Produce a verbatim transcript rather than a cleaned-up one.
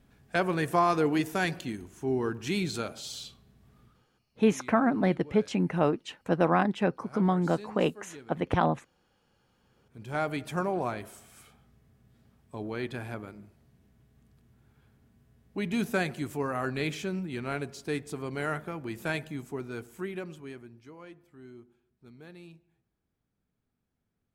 Heavenly Father, we thank you for Jesus. He's currently the pitching coach for the Rancho Cucamonga Quakes of the California. And to have eternal life, a way to heaven. We do thank you for our nation, the United States of America. We thank you for the freedoms we have enjoyed through the many